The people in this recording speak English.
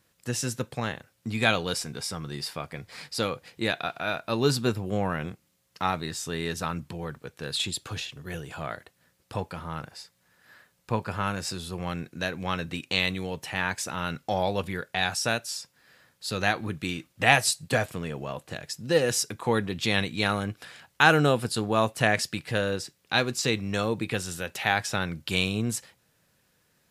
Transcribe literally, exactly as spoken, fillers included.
This is the plan. You got to listen to some of these fucking... So, yeah, uh, Elizabeth Warren, obviously, is on board with this. She's pushing really hard. Pocahontas. Pocahontas is the one that wanted the annual tax on all of your assets. So that would be... That's definitely a wealth tax. This, according to Janet Yellen, I don't know if it's a wealth tax because... I would say no, because it's a tax on gains.